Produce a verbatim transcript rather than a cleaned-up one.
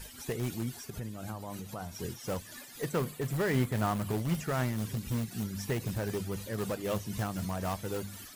six to eight weeks, depending on how long the class is. So it's a it's very economical. We try and compete and stay competitive with everybody else in town that might offer those.